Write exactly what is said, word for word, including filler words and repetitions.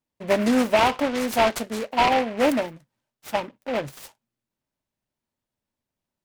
The new Valkyries are to be all women from Earth.